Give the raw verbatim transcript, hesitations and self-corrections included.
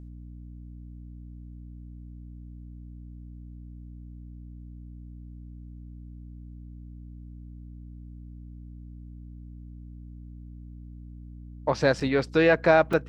O sea, si yo estoy acá platicando